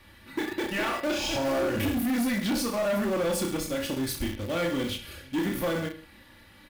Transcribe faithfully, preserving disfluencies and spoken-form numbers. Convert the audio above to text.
Yeah. Hard. Confusing just about everyone else who doesn't actually speak the language. You can find me